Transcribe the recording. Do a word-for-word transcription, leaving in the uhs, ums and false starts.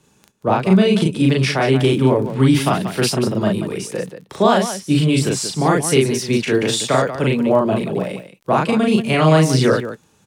Rocket Money can even try to get you a refund for some of the money wasted. Plus, you can use the Smart Savings feature to start putting more money away. Rocket Money analyzes your